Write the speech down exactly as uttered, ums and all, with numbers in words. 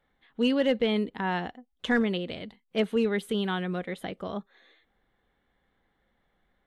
We would have been uh, terminated if we were seen on a motorcycle.